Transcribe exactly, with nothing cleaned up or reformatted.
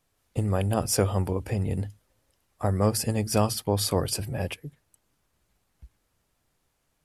in my not-so-humble opinion, our most inexhaustible source of magic.